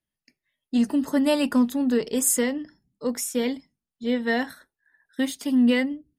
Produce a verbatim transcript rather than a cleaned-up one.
Il comprenait les cantons de Essen, Auxerre, Jever, Rüstringen